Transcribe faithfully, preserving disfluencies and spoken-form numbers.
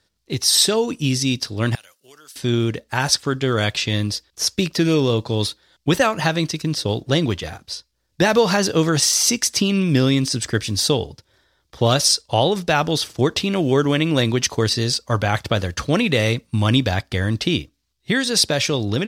It's so easy to learn how to order food, ask for directions, speak to the locals without having to consult language apps. Babbel has over sixteen million subscriptions sold. Plus, all of Babbel's fourteen award-winning language courses are backed by their twenty-day money-back guarantee. Here's a special limited